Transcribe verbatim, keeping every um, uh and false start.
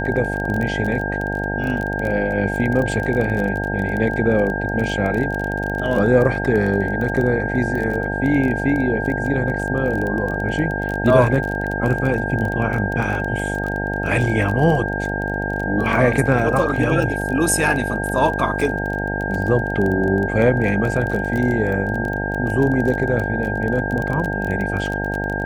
كده في الكورنيش هناك. امم آه، في ممشى كده ه- يعني هناك كده بتتمشى عليه. اه وبعدين رحت هناك كده في زي في في في جزيرة هناك اسمها اللؤلؤة، ماشي. دي بقى اه هناك عارف بقى في مطاعم بقى، بص، غالية موت وحاجة اه اصل كده قطر دي راقية بلد أوي. الفلوس يعني، فانت تتوقع كده. بالظبط، وفاهم يعني مثلا كان في آه، نزومي ده كده في هنا- هناك مطعم غالي فشخ.